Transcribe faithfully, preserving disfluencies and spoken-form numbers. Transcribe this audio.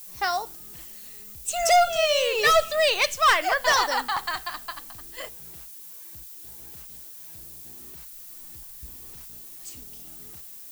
Help. Tukey! No, three. It's fine. We're building.